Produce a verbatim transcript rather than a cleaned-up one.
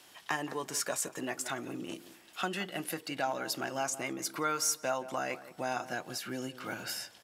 and we'll discuss it the next time we meet. one hundred fifty dollars. My last name is Gross, spelled like, wow, that was really gross.